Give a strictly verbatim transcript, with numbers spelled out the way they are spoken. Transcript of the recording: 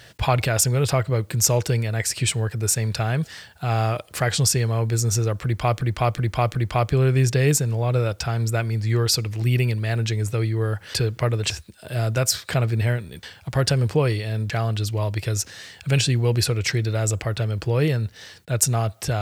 podcast, I'm going to talk about consulting and execution work at the same time. Uh, fractional C M O businesses are pretty pop, pretty pop, pretty pop, pretty popular these days. And a lot of that times that means you're sort of leading and managing as though you were to part of the, uh, that's kind of inherent a part-time employee and challenge as well, because eventually you will be sort of treated as a part-time employee. And that's not, uh,